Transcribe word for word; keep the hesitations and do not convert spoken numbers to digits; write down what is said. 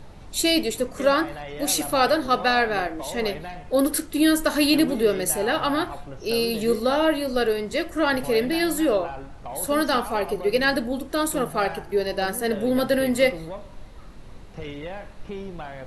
Şey diyor işte Kur'an bu şifadan haber vermiş. Hani onu tıp dünyası daha yeni buluyor mesela ama e, yıllar yıllar önce Kur'an-ı Kerim'de yazıyor. Sonradan fark ediliyor. Genelde bulduktan sonra fark ediliyor nedense. Hani bulmadan önce